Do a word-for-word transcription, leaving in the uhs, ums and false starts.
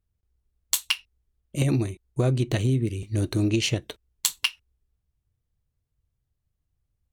Emwe wagiitaho ibiri, notunga ishatu.